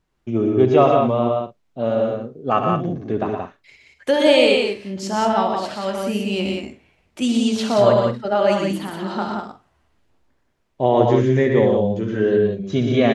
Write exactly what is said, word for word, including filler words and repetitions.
有一个叫什么呃拉布布，对吧？对，你知道吗？我超幸运，第一抽就抽到了隐藏号。哦，就是那种就是进店